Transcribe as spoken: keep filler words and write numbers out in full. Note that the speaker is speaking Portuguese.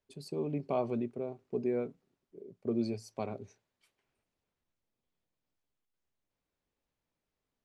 Isso eu limpava ali para poder eh, produzir essas paradas.